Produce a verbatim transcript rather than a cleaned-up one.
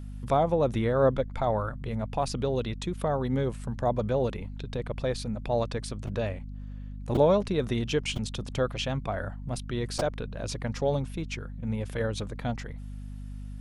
Revival of the Arabic power being a possibility too far removed from probability to take a place in the politics of the day, the loyalty of the Egyptians to the Turkish Empire must be accepted as a controlling feature in the affairs of the country.